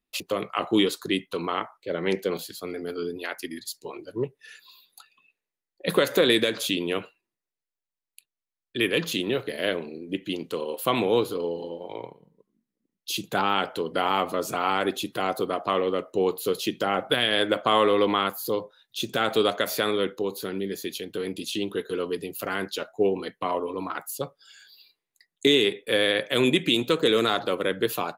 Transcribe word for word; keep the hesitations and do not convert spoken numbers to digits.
a cui ho scritto, ma chiaramente non si sono nemmeno degnati di rispondermi. E questo è Leda il Cigno. Leda il Cigno, che è un dipinto famoso, citato da Vasari, citato da Paolo Dal Pozzo, citato eh, da Paolo Lomazzo, citato da Cassiano del Pozzo nel milleseicentoventicinque, che lo vede in Francia come Paolo Lomazzo, e eh, è un dipinto che Leonardo avrebbe fatto